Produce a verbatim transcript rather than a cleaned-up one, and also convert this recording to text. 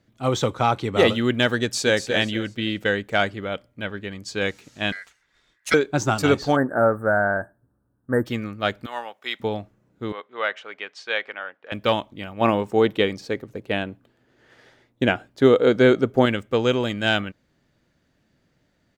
I was so cocky about yeah, it. Yeah, you would never get sick, and you would be very cocky about never getting sick. And to, That's not to nice. the point of uh, making like normal people who who actually get sick and are and don't you know want to avoid getting sick if they can. You know, to uh, the the point of belittling them. And